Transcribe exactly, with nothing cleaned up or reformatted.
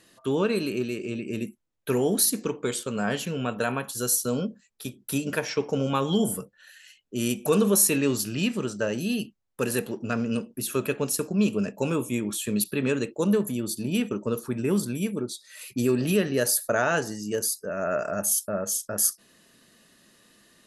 ator, ele, ele, ele, ele trouxe para o personagem uma dramatização que, que encaixou como uma luva. E quando você lê os livros daí, por exemplo, na, no, isso foi o que aconteceu comigo, né? Como eu vi os filmes primeiro, daí quando eu vi os livros, quando eu fui ler os livros, e eu li ali as frases e as, a- as, as, as